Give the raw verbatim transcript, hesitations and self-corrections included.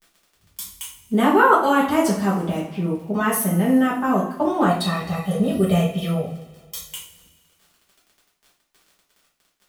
Na ba wa ƙawata jaka guda biyu kuma sannan na ba wa ƙanwata takalmi guda biyu.